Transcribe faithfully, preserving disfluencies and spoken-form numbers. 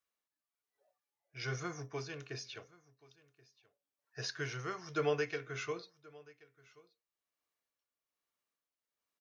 Je veux vous poser une question. Est-ce que je veux vous demander quelque chose ?